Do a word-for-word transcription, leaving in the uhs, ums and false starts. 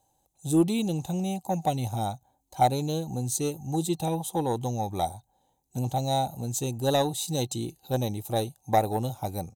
जुदि नोंथांनि कम्पानीहा थारैनो मोनसे मुजिथाव सल' दङब्ला, नोंथाङा मोनसे गोलाव सिनायथि होनायनिफ्राय बारग'नो हागोन।